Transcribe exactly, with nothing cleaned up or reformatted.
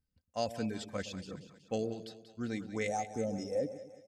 often those questions are bold, really way out there on the edge.